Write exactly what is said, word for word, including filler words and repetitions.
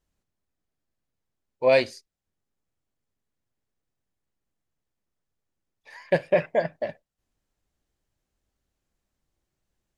كويس.